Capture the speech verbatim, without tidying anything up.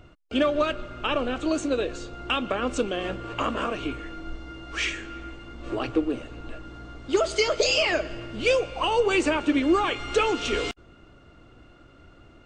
You know what? I don't have to listen to this. I'm bouncing, man. I'm out of here. Whew. Like the wind. You're still here! You always have to be right, don't you?